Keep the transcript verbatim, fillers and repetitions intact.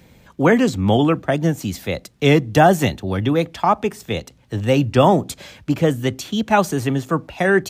Where does molar pregnancies fit? It doesn't. Where do ectopics fit? They don't, because the T-P A L system is for parity.